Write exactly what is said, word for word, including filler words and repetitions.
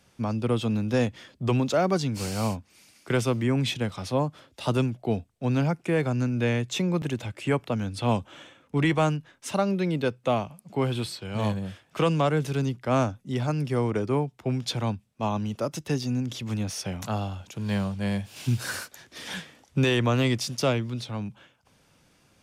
만들어줬는데 너무 짧아진 거예요. 그래서 미용실에 가서 다듬고 오늘 학교에 갔는데 친구들이 다 귀엽다면서 우리 반 사랑둥이 됐다고 해줬어요. 네네. 그런 말을 들으니까 이 한겨울에도 봄처럼 마음이 따뜻해지는 기분이었어요. 아, 좋네요. 네. 네, 만약에 진짜 이분처럼